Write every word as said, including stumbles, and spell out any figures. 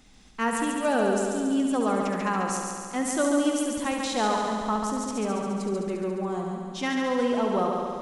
As he grows, he needs a larger house, and so leaves the tight shell and pops his tail into a bigger one, generally a whelp.